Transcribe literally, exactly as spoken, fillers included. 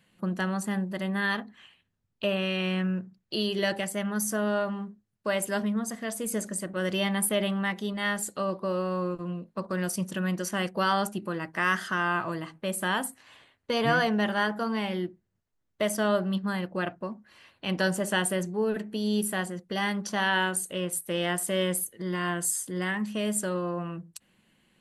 juntamos a entrenar. Em, y lo que hacemos son pues los mismos ejercicios que se podrían hacer en máquinas o con, o con los instrumentos adecuados, tipo la caja o las pesas, pero ¿Mm? en verdad con el peso mismo del cuerpo. Entonces haces burpees, haces planchas, este, haces las lunges o